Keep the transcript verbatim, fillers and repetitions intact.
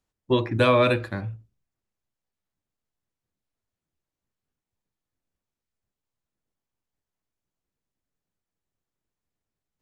Pô, que da hora, cara.